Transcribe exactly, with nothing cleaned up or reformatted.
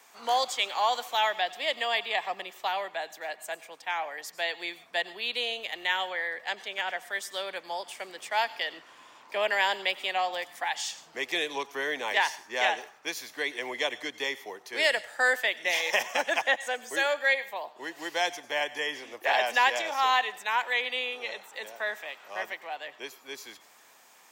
mulching all the flower beds. We had no idea how many flower beds were at Central Towers, but we've been weeding, and now we're emptying out our first load of mulch from the truck and going around making it all look fresh. Making it look very nice. Yeah, yeah, yeah. This is great, and we got a good day for it, too. We had a perfect day for this. I'm so we, grateful. We, we've had some bad days in the past. Yeah, it's not yeah, too so. hot. It's not raining. Yeah, it's it's yeah. perfect. Perfect uh, weather. This This is